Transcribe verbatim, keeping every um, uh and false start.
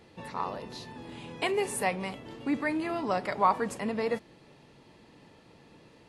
College. In this segment, we bring you a look at Wofford's innovative